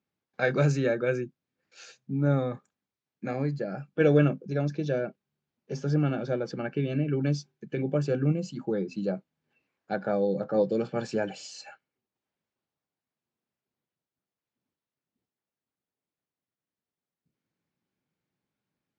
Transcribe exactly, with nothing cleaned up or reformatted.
Algo así, algo así. No, no, y ya. Pero bueno, digamos que ya esta semana, o sea, la semana que viene, lunes, tengo parcial lunes y jueves y ya. Acabo, acabo todos los parciales.